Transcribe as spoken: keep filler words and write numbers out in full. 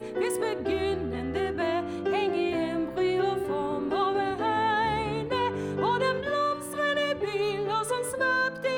This begin and the bear hanging embryo from over high. Och den blomstrande bil och som snabbt